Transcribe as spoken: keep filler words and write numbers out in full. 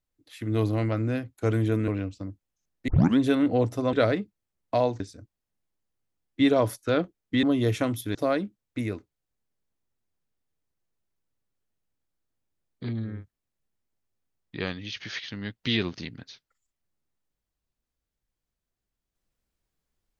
Şimdi o zaman ben de karıncanın soracağım sana. Bir karıncanın ortalama bir ay altı sene. Bir hafta, bir ama yaşam süresi ay, bir yıl. Hmm, yani hiçbir fikrim yok. Bir yıl diyeyim hadi.